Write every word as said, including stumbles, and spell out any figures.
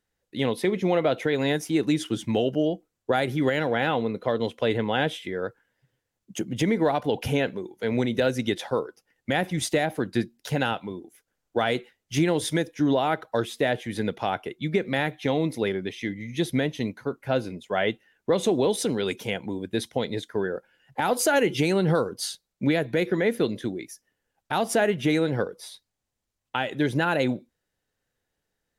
you know, say what you want about Trey Lance. He at least was mobile, right? He ran around when the Cardinals played him last year. J- Jimmy Garoppolo can't move. And when he does, he gets hurt. Matthew Stafford did, cannot move, right? Geno Smith, Drew Lock are statues in the pocket. You get Mac Jones later this year. You just mentioned Kirk Cousins, right? Russell Wilson really can't move at this point in his career. Outside of Jalen Hurts, we had Baker Mayfield in two weeks. Outside of Jalen Hurts, I, there's not a